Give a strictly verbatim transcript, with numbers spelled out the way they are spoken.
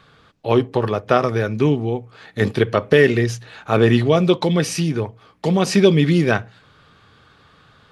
Hoy por la tarde anduvo entre papeles, averiguando cómo he sido, cómo ha sido mi vida.